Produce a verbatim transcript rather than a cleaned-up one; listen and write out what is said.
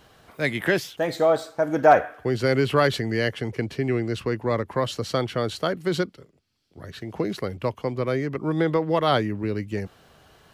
Thank you, Chris. Thanks, guys. Have a good day. Queensland is racing. The action continuing this week right across the Sunshine State. Visit racing queensland dot com dot a u. But remember, what are you really gambling?